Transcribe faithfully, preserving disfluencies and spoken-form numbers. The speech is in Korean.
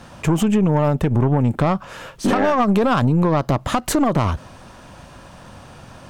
조수진 의원한테 물어보니까 상하 관계는 아닌 것 같다. 파트너다.